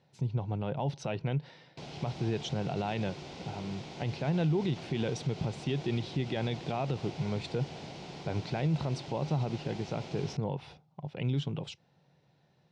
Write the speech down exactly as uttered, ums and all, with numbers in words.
Jetzt nicht nochmal neu aufzeichnen. Ich mache das jetzt schnell alleine. Ähm, ein kleiner Logikfehler ist mir passiert, den ich hier gerne gerade rücken möchte. Beim kleinen Transporter habe ich ja gesagt, der ist nur auf, auf Englisch und auf Spanisch.